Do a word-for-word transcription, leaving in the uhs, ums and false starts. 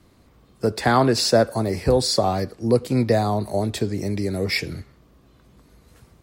The town is set on a hillside looking down onto the Indian Ocean.